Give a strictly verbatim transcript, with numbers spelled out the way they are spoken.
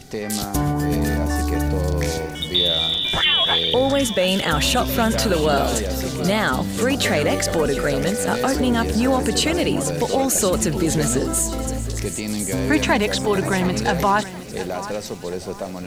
Tema, eh, así que todo via, eh, always been our shopfront to the world. Now, free trade export agreements are opening up new opportunities for all sorts of businesses. Free trade export agreements are vital.